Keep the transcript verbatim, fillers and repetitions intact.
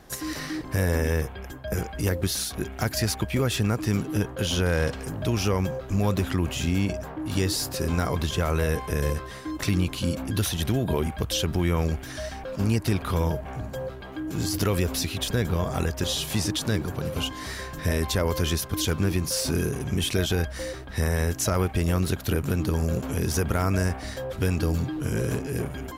jakby akcja skupiła się na tym, że dużo młodych ludzi jest na oddziale kliniki dosyć długo i potrzebują nie tylko zdrowia psychicznego, ale też fizycznego, ponieważ ciało też jest potrzebne, więc myślę, że całe pieniądze, które będą zebrane, będą